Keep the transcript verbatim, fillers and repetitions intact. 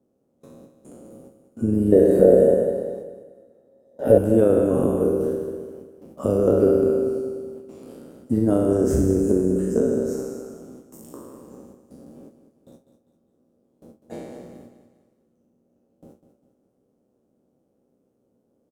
नियत है हदिया मोहब्बत और जिन्होंने रसूल करीम की तरफ